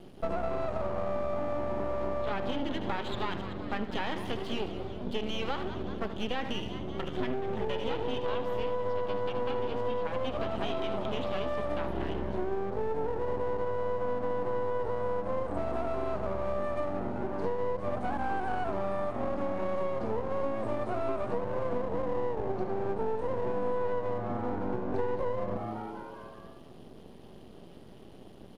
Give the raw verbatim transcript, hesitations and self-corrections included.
राजेंद्र पासवान, पंचायत सचिव, जनेवा फकीराडी, प्रखंड भंडरिया की ओर से स्वतंत्रता दिवस की हार्दिक बधाई एवं ढेर सारी शुभकामनाएं।